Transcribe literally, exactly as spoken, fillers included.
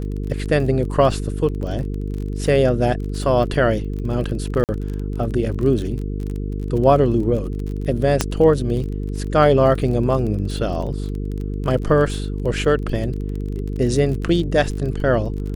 extending across the footway, say of that solitary mountain spur of the Abruzzi, the Waterloo Road, advanced towards me, skylarking among themselves. My purse or shirt-pin is in predestined peril